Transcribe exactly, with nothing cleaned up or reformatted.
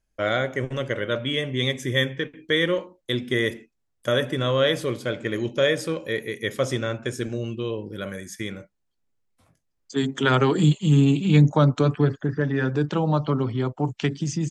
verdad que es una carrera bien, bien exigente, pero el que está destinado a eso, o sea, el que le gusta eso, eh, eh, es fascinante ese mundo de la medicina. Sí, claro. Y, y, y en cuanto a tu especialidad de traumatología, ¿por qué quisiste